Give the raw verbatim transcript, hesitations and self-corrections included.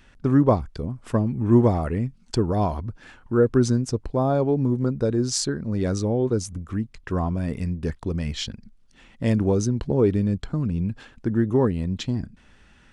The rubato, from rubare, to rob, represents a pliable movement that is certainly as old as the Greek drama in declamation, and was employed in intoning the Gregorian chant.